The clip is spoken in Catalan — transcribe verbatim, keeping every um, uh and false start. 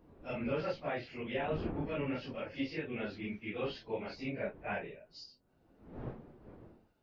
Ambdós espais fluvials ocupen una superfície d'unes vint-i-dos coma cinc hectàrees.